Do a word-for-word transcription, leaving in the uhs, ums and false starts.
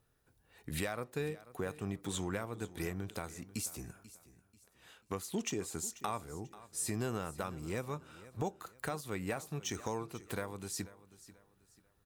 Вярата е, която ни позволява да приемем тази истина. В случая с Авел, сина на Адам и Ева, Бог казва ясно, че хората трябва да си